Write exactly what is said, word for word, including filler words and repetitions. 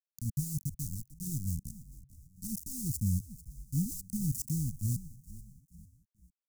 On serious note, on serious note, on serious note,